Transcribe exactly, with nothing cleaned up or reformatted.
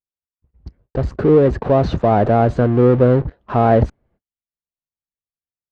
The school is classified as an urban high school.